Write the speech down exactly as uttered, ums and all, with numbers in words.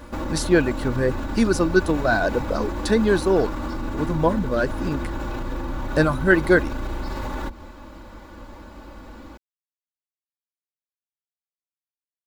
Monsieur le Curé, he was a little lad, about ten years old, with a marmot, I think, and a hurdy-gurdy.